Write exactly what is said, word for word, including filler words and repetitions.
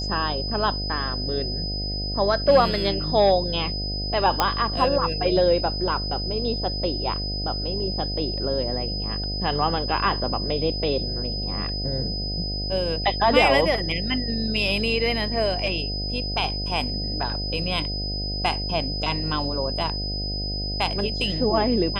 ใช่ถ้าหลับตามึนเพราะว่าตัอืวมันยังคมงไงแต่แบบว่าอะเถ้าหลับไปเลออยแบบหลับแบบไม่มีสติอะแบบไม่มีสติเลยอะไรอย่างเงี้ยฉันว่ามันก็อาจจะแบบไม่ได้เป็นอะไรอย่างเงี้ยอืมเออแต่ก็ไม่เดี๋ยวแล้วเดี๋ยวนี้มันมีไอ้นี่ด้วยนะเธอไอ้ที่แปะแผ่นแบบไอ้เนี่ยแปะแผ่นกันเมารถอะแปะมันที่ติ่งช่หูวยหรือ